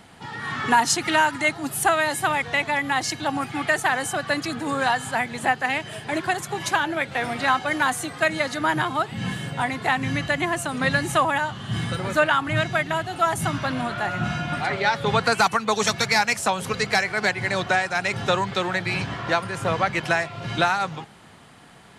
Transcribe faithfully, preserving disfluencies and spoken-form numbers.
नाशिकला अगदी एक उत्सव आहे असं वाटतंय, कारण नाशिकला मोठमोठ्या सारस्वतांची धूळ आज झाडली जात आहे आणि खरंच खूप छान वाटतंय. म्हणजे आपण नाशिककर यजमान आहोत आणि त्यानिमित्ताने हा संमेलन सोहळा जो लांबणीवर पडला होता तो आज संपन्न होत आहे. यासोबतच आपण बघू शकतो की अनेक सांस्कृतिक कार्यक्रम या ठिकाणी होत आहेत. अनेक तरुण तरुणींनी यामध्ये सहभाग घेतला आहे.